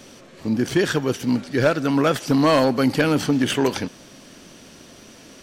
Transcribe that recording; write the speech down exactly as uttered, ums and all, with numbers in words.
Von der Fiche, was du gehört am letzten Mal beim Kennen von den Schluchen.